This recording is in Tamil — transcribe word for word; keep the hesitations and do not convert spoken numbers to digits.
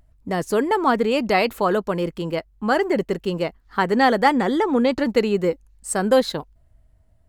நான் சொன்ன மாதிரியே டயட் ஃபாலோ பண்ணிருக்கீங்க, மருந்து எடுத்திருக்கீங்க, அதனால தான் நல்ல முன்னேற்றம் தெரியுது. சந்தோஷம்.